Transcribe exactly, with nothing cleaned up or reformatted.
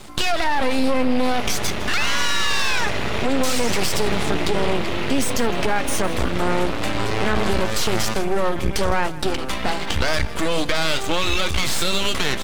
Get out of here next. Ah! We weren't interested in forgetting. He still got something, man. And I'm gonna chase the world until I get it back. Back row guys, one lucky son of a bitch.